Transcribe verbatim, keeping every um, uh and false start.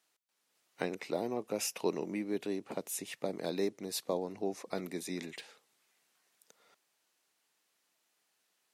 Ein kleiner Gastronomiebetrieb hat sich beim Erlebnisbauernhof angesiedelt.